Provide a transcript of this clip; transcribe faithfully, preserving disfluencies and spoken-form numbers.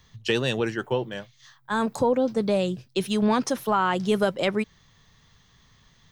Jaylin, what is your quote, ma'am? Um, quote of the day. If you want to fly, give up every...